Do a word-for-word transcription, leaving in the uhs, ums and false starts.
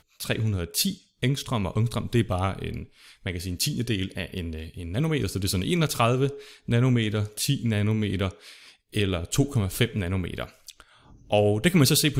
tre hundrede og ti angstrom, og angstrom det er bare en, man kan sige en tiendedel af en, en nanometer, så det er sådan enogtredive nanometer, ti nanometer eller to komma fem nanometer. Og det kan man så se på